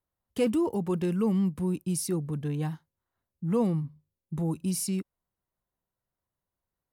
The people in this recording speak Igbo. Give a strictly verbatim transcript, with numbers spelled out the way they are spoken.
Kedu obodo Lome bụ isi obodo ya? Lome bụ isi